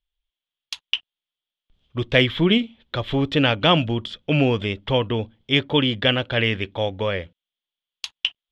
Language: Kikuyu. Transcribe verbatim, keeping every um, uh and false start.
Ruta iburi, kabuti na gumboots umuthi tondu ikuringana karithi kongoe.